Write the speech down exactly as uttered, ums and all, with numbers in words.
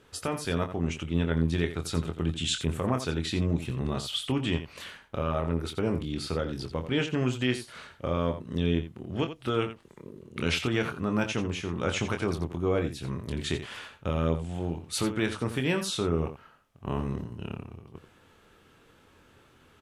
станции. Я напомню, что генеральный директор Центра политической информации Алексей Мухин у нас в студии. Армен Гаспарян, Гия Саралидзе по-прежнему здесь. Вот что я, на чем еще, о чем хотелось бы поговорить, Алексей. В свою пресс-конференцию